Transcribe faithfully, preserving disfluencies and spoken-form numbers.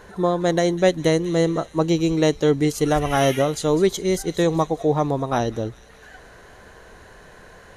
mo, may na-invite din, may magiging letter B sila mga idol. So which is ito yung makukuha mo mga idol.